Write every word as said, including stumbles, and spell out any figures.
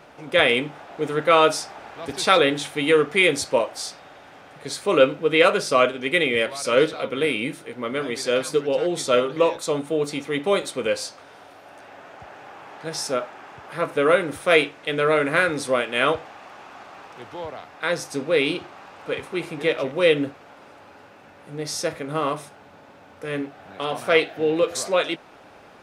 game with regards to the challenge for European spots. Because Fulham were the other side at the beginning of the episode, I believe, if my memory serves, that were also locked on forty-three points with us. Leicester have their own fate in their own hands right now, as do we. But if we can get a win in this second half, then our fate will look slightly